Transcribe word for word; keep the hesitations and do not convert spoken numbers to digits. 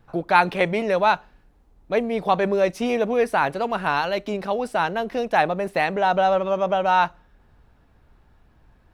กูกางเคบินเลยว่าไม่มีความเป็นมืออาชีพแล้วผู้โดยสารจะต้องมาหาอะไรกินเขาอุตส่าห์นั่งเครื่องจ่ายมาเป็นแสนบลาบลาบลาบลา